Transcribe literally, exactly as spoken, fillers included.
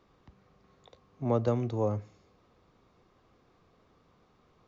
мадам два